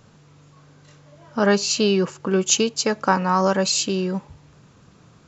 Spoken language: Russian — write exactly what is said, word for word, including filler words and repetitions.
россию включите канал россию